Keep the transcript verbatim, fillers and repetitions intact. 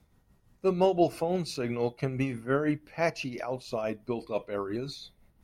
The mobile phone signal can be very patchy outside built-up areas.